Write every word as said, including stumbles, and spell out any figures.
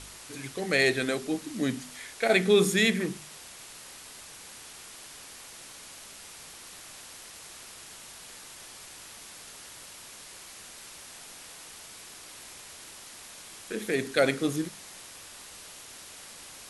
de comédia, né? Eu curto muito. Cara, inclusive. Perfeito, cara. Inclusive,